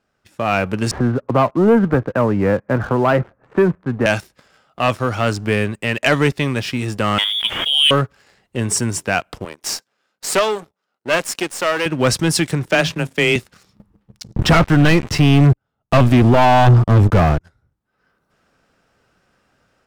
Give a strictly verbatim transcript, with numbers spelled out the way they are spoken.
five, but this is about Elizabeth Elliot and her life since the death of her husband and everything that she has done before and since that point. So let's get started. Westminster Confession of Faith, chapter nineteen of the Law of God.